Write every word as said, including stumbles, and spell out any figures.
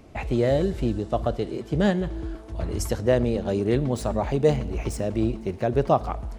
احتيال في بطاقة الائتمان والاستخدام غير المصرح به لحساب تلك البطاقة.